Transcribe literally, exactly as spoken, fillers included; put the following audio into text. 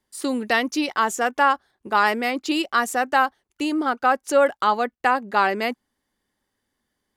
सुंगटांची आसाता गाळम्याचीय आसाता ती म्हाका चड आवडटा गाळम्या